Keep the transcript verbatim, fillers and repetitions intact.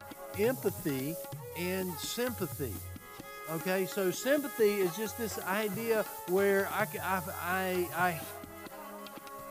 empathy and sympathy. Okay, so sympathy is just this idea where I, I, I, I